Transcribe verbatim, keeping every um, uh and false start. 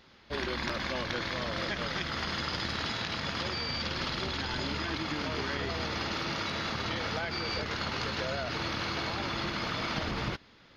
Hold up, not throwing this long. Nah, you guys are doing great. Yeah, relax for a second. Check that out.